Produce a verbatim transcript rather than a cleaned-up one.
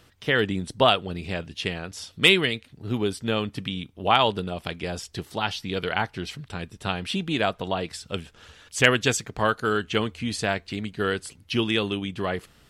Carradine's butt when he had the chance. Meyrink, who was known to be wild enough, I guess, to flash the other actors from time to time, she beat out the likes of Sarah Jessica Parker, Joan Cusack, Jamie Gertz, Julia Louis-Dreyfus,